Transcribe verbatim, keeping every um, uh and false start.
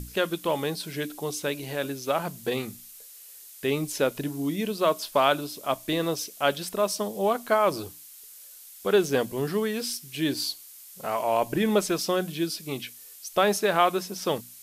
que habitualmente o sujeito consegue realizar bem. Tende-se a atribuir os atos falhos apenas à distração ou acaso. Por exemplo, um juiz diz, ao abrir uma sessão, ele diz o seguinte: está encerrada a sessão.